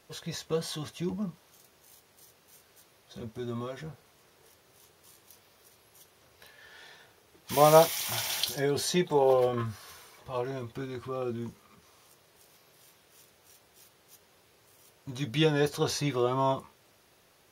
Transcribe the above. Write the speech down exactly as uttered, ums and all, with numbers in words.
ce qui se passe sur Tube. C'est un peu dommage. Voilà. Et aussi pour euh, parler un peu de quoi du, du bien-être, si vraiment